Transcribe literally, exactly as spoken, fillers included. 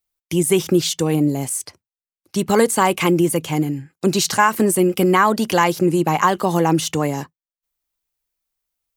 die sich nicht steuern lässt. Die Polizei kann diese kennen und die Strafen sind genau die gleichen wie bei Alkohol am Steuer.